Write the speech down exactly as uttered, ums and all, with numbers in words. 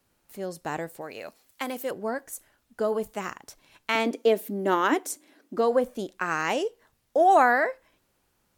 feels better for you. And if it works, go with that. And if not, go with the I, or